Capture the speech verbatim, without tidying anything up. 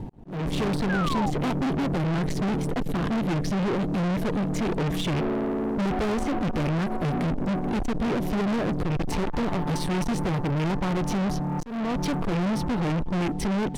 Offshore Solutions er en af Danmarks mest erfarne virksomheder inden for I T offshore. Med base i Danmark og Egypten etablerer firmaet kompetente og ressourcestærke medarbejderteams, som matcher kundens behov mænd til mænd